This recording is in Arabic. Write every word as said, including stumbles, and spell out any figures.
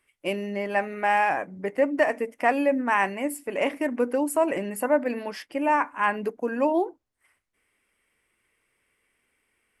ان لما بتبدأ تتكلم مع الناس في الاخر بتوصل ان سبب المشكلة عند كلهم